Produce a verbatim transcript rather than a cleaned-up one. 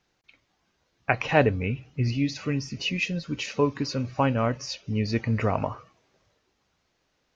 "Academy" is used for institutions which focus on fine arts, music and drama.